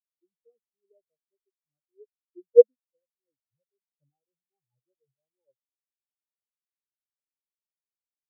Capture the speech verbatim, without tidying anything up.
winter school of athletics માટે synthetic ટ્રેકના ઉદ્ઘાટન સમારોહમાં હાજર રહેવાનો અવસર